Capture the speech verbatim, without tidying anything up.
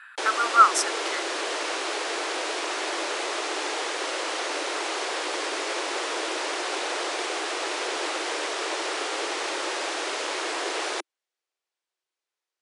I will well, said the king.